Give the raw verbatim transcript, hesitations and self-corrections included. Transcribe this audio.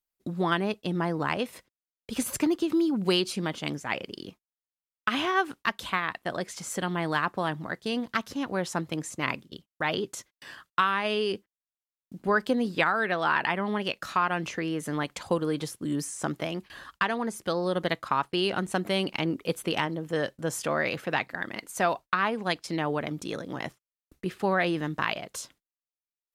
want it in my life because it's going to give me way too much anxiety. I have a cat that likes to sit on my lap while I'm working. I can't wear something snaggy, right? I work in the yard a lot. I don't want to get caught on trees and like totally just lose something. I don't want to spill a little bit of coffee on something and it's the end of the, the story for that garment. So I like to know what I'm dealing with before I even buy it.